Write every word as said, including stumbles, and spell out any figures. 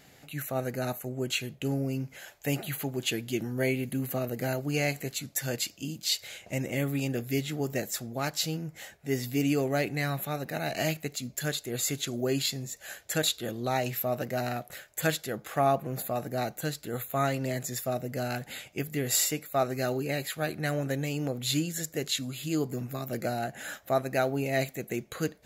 Thank you, Father God, for what you're doing. Thank you for what you're getting ready to do, Father God. We ask that you touch each and every individual that's watching this video right now. Father God, I ask that you touch their situations, touch their life, Father God. Touch their problems, Father God. Touch their finances, Father God. If they're sick, Father God, we ask right now in the name of Jesus that you heal them, Father God. Father God, we ask that they put